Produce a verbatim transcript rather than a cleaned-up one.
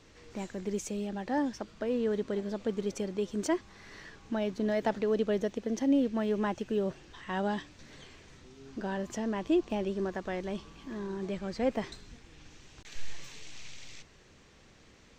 त्यहाँको दृश्य यहाँबाट सबै वरिपरिको सबै दृश्यहरू देखिन्छ। म यो जुन यतापट्टि वरिपरि जति पनि छ नि म यो माथिको यो हावा घर छ माथि त्यहाँदेखि म तपाईहरुलाई देखाउँछु है त।